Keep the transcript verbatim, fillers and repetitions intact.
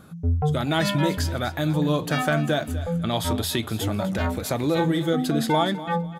It's got a nice mix of that enveloped F M depth and also the sequencer on that depth. Let's add a little reverb to this line.